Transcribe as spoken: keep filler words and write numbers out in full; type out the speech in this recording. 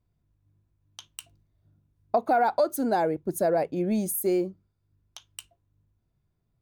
Ọkara otu narị pụtara iri ise.